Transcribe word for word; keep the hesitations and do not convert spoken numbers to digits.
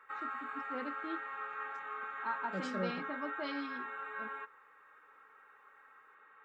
tipo de pulseira que a, a tendência é você ir